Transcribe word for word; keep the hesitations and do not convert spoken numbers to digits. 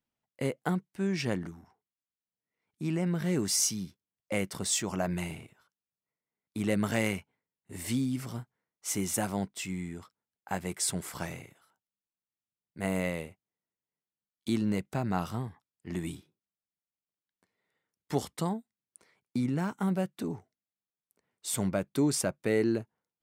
est un peu jaloux. Il aimerait aussi être sur la mer. Il aimerait vivre ses aventures avec son frère. Mais il n'est pas marin, lui. Pourtant, il a un bateau. Son bateau s'appelle